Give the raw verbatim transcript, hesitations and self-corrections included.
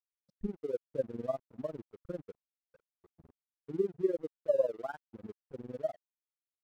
people are spending lots of money for printing. It is the other fellow Lackman is putting it up.